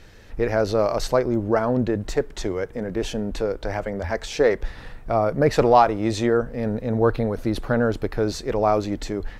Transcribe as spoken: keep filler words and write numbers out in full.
It has a, a slightly rounded tip to it in addition to, to having the hex shape. Uh, it makes it a lot easier in, in working with these printers because it allows you to